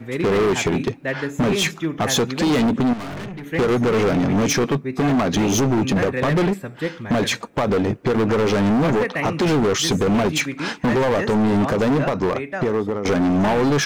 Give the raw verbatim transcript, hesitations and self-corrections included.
В первую очередь. Мальчик, а все-таки я не понимаю. Первый горожанин. Ну что тут понимать? Зубы у тебя падали? Мальчик, падали. Первый горожанин. Ну вот, а ты живешь себе, мальчик. Но голова-то у меня никогда не падала. Первый горожанин. Мало ли